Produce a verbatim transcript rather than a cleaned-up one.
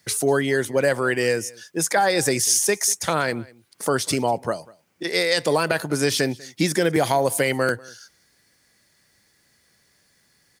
four years, whatever it is. This guy is a six-time first-team All-Pro. At the linebacker position, he's going to be a Hall of Famer.